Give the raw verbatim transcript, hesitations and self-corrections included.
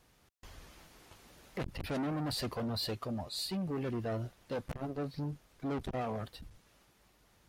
Este fenómeno se conoce como singularidad de Brandon-Lutard.